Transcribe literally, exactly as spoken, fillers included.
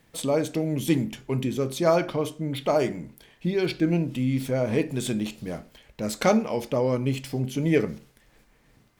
Leistung sinkt und die Sozialkosten steigen. Hier stimmen die Verhältnisse nicht mehr. Das kann auf Dauer nicht funktionieren.